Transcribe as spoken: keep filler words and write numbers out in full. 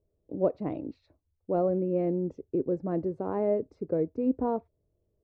what changed? Well, in the end, it was my desire to go deeper